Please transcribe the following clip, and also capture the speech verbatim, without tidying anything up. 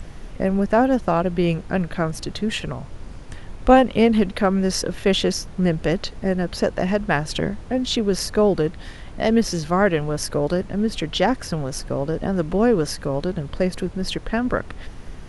and without a thought of being unconstitutional. But in had come this officious limpet, and upset the headmaster, and she was scolded, and Missus Varden was scolded, and Mister Jackson was scolded, and the boy was scolded, and placed with Mister Pembroke.